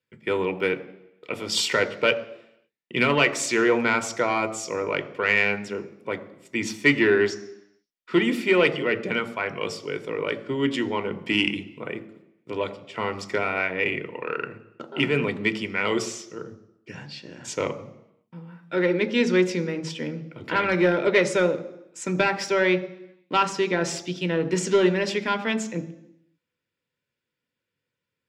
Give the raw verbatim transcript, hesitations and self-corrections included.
It'd be a little bit of a stretch, but you know, like cereal mascots or like brands or like these figures, who do you feel like you identify most with, or like who would you want to be? Like the Lucky Charms guy, or even like Mickey Mouse, or gotcha. So okay, Mickey is way too mainstream. Okay. I'm gonna go. Okay, so some backstory. Last week I was speaking at a disability ministry conference, and